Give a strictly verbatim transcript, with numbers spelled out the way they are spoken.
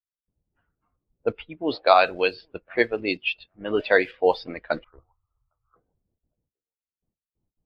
The People's Guard was the privileged military force in the country.